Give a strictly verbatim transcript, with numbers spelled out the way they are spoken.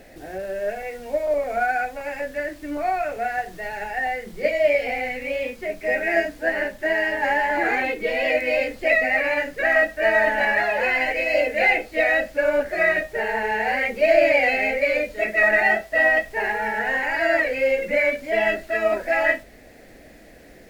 Молодость, молодость, девичья красота, девичья красота, ребячья сухота, девичья красота, ребячья сухота.